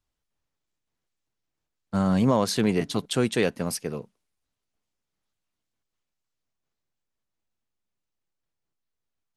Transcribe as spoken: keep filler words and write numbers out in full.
うん、今は趣味でちょ、ちょいちょいやってますけど。